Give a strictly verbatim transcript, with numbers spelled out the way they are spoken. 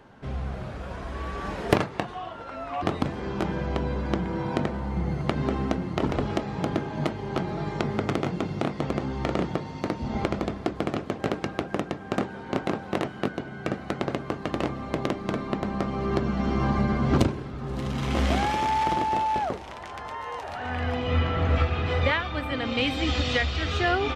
Amazing projector show.